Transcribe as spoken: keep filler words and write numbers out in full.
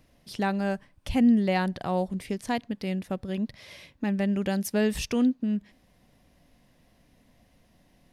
lange kennenlernt auch und viel Zeit mit denen verbringt. Ich meine, wenn du dann zwölf Stunden